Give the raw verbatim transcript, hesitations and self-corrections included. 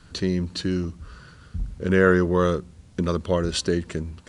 team to an area where another part of the state can